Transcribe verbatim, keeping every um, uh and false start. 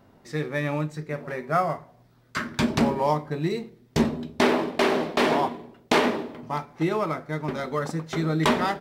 Você vem aonde você quer pregar, ó. Coloca ali. Ó. Bateu, ela quer quando agora você tira o alicate.